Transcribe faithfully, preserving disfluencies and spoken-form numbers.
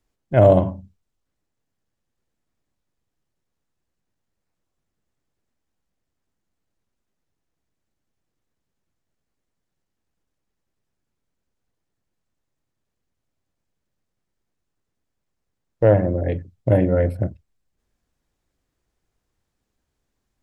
اه. فاهم، ايوه ايوه ايوه فاهم.